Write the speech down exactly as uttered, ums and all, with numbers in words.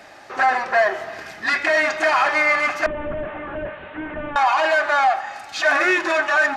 لكي تعلي علم شهيد